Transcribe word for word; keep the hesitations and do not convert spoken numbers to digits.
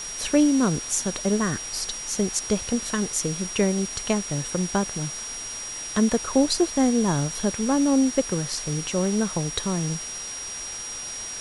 Three months had elapsed since Dick and Fancy had journeyed together from Budmouth, and the course of their love had run on vigorously during the whole time.